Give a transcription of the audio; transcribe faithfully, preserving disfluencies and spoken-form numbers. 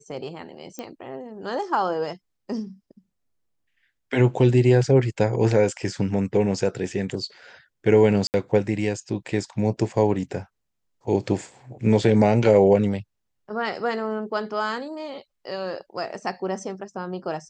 series de anime, siempre, no he dejado de ver. Pero ¿cuál dirías ahorita? O sea, es que es un montón, o sea, trescientos. Pero bueno, o sea, ¿cuál dirías tú que es como tu favorita? O tu, f- no sé, manga o anime. Bue- Bueno, en cuanto a anime, eh, bueno, Sakura siempre ha estado en mi corazón.